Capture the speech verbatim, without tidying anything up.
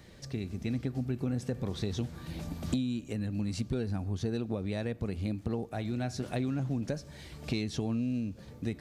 Que, que tienen que cumplir con este proceso, y en el municipio de San José del Guaviare, por ejemplo, hay unas, hay unas juntas que son de